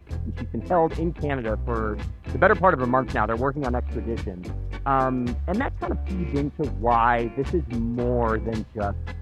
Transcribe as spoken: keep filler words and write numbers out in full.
and she's been held in Canada for the better part of a month now. They're working on extradition. Um, and that kind of feeds into why this is more than just